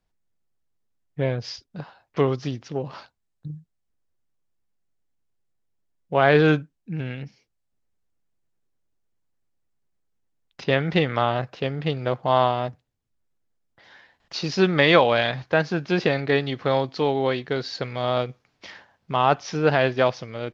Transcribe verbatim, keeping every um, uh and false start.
确实，不如自己做。我还是嗯，甜品嘛，甜品的话其实没有诶，但是之前给女朋友做过一个什么麻糍还是叫什么